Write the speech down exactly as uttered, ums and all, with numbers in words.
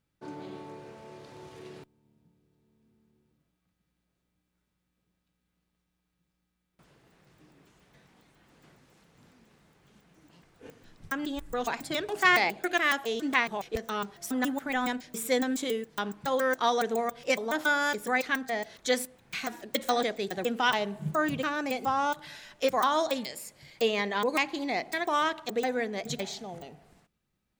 I'm being real to him. Today, we're going to have a impact call. If um, somebody will print on them, we send them to um, soldiers all over the world. It's a lot of fun. It's the right time to just have a good fellowship with each other. Invite for you to come and get involved. It's for all ages. And um, we're backing at ten o'clock. It'll be over in the educational room.